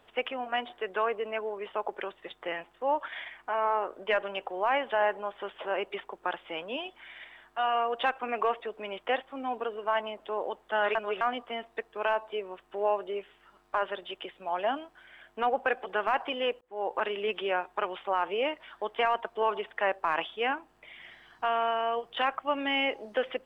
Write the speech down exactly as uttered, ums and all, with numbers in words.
всеки момент ще дойде негово високо преосвещенство, дядо Николай, заедно с епископ Арсений. Очакваме гости от Министерство на образованието, от регионалните инспекторати в Пловдив, Пазарджик и Смолян, много преподаватели по религия православие от цялата Пловдивска епархия. Очакваме да се